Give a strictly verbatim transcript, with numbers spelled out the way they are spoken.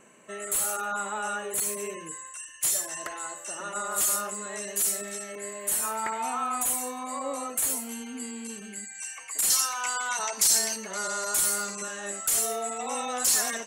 वाले जरा सामने आओ तुम, राम नाम को